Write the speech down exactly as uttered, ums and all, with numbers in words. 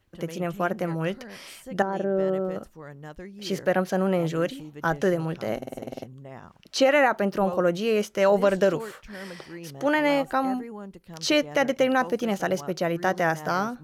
te ținem foarte mult, dar și sperăm să nu ne înjuri atât de multe. Cererea pentru oncologie este over the roof. Spune-ne cam ce te-a determinat pe tine să alegi specialitatea asta